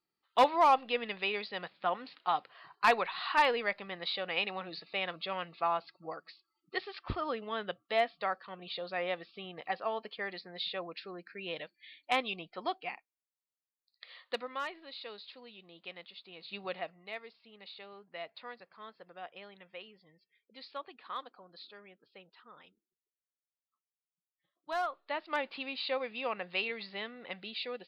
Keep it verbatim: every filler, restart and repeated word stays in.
Overall, I'm giving Invader Zim a thumbs up. I would highly recommend the show to anyone who's a fan of Jon Vosk's works. This is clearly one of the best dark comedy shows I have ever seen, as all the characters in the show were truly creative and unique to look at. The premise of the show is truly unique and interesting, as you would have never seen a show that turns a concept about alien invasions into something comical and disturbing at the same time. Well, that's my T V show review on Invader Zim, and be sure to